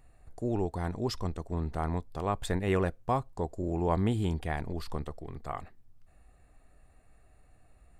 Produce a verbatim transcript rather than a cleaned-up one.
kuuluuko hän uskontokuntaan, mutta lapsen ei ole pakko kuulua mihinkään uskontokuntaan.